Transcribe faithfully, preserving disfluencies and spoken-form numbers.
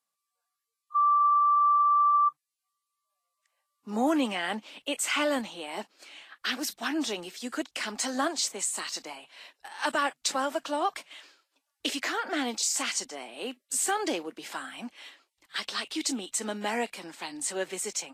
Morning, Anne. It's Helen here. I was wondering if you could come to lunch this Saturday, about twelve o'clock. If you can't manage Saturday, Sunday would be fine. I'd like you to meet some American friends who are visiting.